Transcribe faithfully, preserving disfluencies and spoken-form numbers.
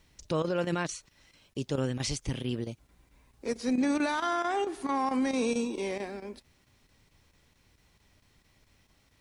Todo lo demás, y todo lo demás es terrible. It's a new life for me, yeah.